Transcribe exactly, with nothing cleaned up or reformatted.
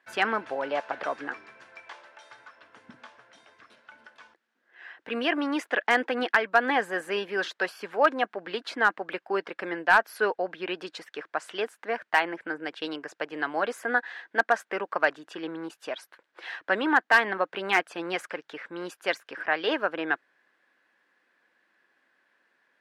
темы более подробно. Премьер-министр Энтони Альбанезе заявил, что сегодня публично опубликует рекомендацию об юридических последствиях тайных назначений господина Моррисона на посты руководителей министерств. Помимо тайного принятия нескольких министерских ролей во время